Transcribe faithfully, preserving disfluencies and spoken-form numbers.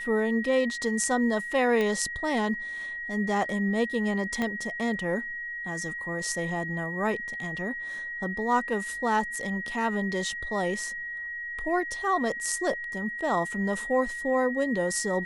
were engaged in some nefarious plan, and that in making an attempt to enter, as of course they had no right to enter, a block of flats in Cavendish Place, poor Talbot slipped and fell from the fourth-floor window-sill